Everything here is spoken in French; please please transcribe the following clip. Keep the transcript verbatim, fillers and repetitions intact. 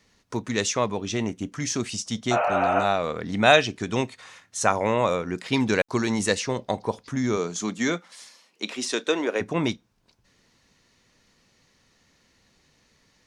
populations aborigènes étaient plus sophistiquées qu'on en a euh, l'image et que donc ça rend euh, le crime de la colonisation encore plus euh, odieux. Et Chris Sutton lui répond, mais